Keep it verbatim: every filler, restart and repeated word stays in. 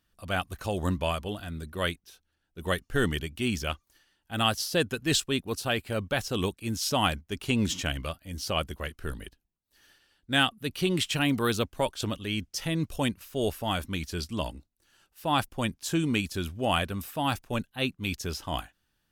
about the Kolbrin Bible and the Great the Great Pyramid at Giza, and I said that this week we'll take a better look inside the King's Chamber inside the Great Pyramid. Now, the King's Chamber is approximately ten point four five metres long, five point two metres wide and five point eight metres high.